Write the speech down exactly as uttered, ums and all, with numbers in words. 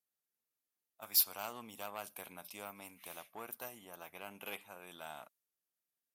Avisorado miraba alternativamente a la puerta y a la gran reja de la